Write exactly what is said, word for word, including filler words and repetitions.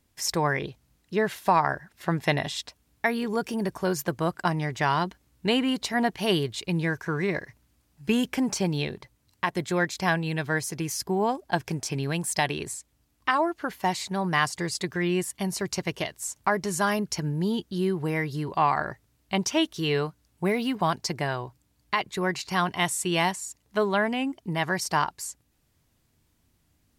story. You're far from finished. Are you looking to close the book on your job? Maybe turn a page in your career? Be continued at the Georgetown University School of Continuing Studies. Our professional master's degrees and certificates are designed to meet you where you are and take you where you want to go. At Georgetown S C S, the learning never stops.